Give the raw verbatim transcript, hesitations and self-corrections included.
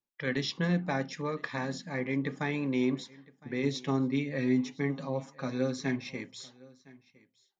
Traditional patchwork has identifying names based on the arrangement of colours and shapes.